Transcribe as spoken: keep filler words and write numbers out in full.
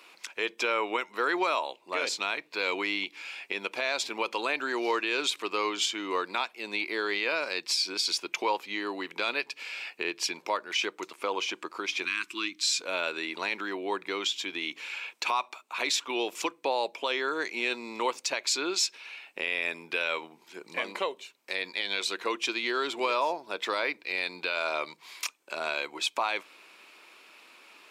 It uh, went very well last Good. night. Uh, we, in the past, and what the Landry Award is, for those who are not in the area, it's this is the twelfth year we've done it. It's in partnership with the Fellowship of Christian Athletes. Uh, the Landry Award goes to the top high school football player in North Texas. And uh, and coach. And, and as the coach of the year as well. Yes. That's right. And um, uh, it was five